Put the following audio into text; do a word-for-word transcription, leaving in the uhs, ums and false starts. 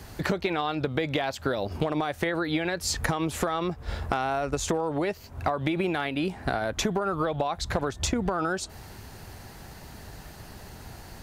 Cooking on the Big Gas Grill. One of my favorite units comes from uh, the store with our B B ninety. Uh, two burner grill box, covers two burners.